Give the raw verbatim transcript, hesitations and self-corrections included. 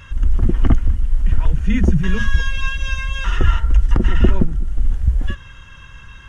Ich brauche viel zu viel Luft.